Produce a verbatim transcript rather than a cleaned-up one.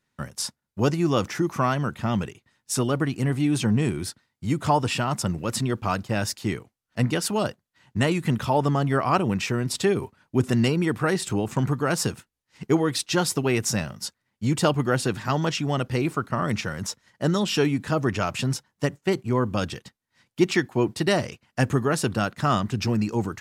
Whether you love true crime or comedy, celebrity interviews or news, you call the shots on what's in your podcast queue. And guess what? Now you can call them on your auto insurance too with the Name Your Price tool from Progressive. It works just the way it sounds. You tell Progressive how much you want to pay for car insurance, and they'll show you coverage options that fit your budget. Get your quote today at progressive dot com to join the over